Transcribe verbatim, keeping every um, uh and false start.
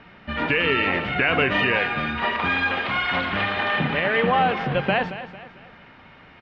Dave Dameshek. There he was, the best.